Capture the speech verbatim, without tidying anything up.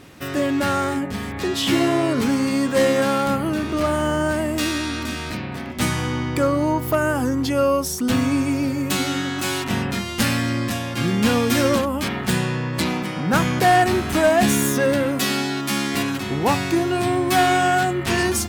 If they're not, then surely they are blind. Go find your sleep. You know you're not that impressive, walking around this